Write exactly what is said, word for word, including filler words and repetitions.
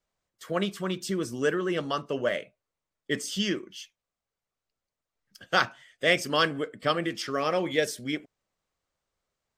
twenty twenty-two is literally a month away. It's huge. Thanks, Amon. Coming to Toronto. Yes, we